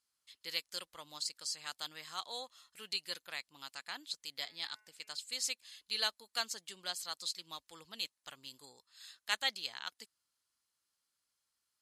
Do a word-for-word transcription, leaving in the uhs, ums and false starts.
Direktur Promosi Kesehatan W H O, Rudiger Craig, mengatakan setidaknya aktivitas fisik dilakukan sejumlah seratus lima puluh menit per minggu. Kata dia, aktivitas